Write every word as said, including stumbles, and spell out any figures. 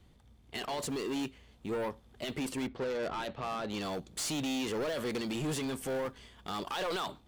And ultimately, your M P three player, iPod, you know, C Ds, or whatever you're going to be using them for, um, I don't know.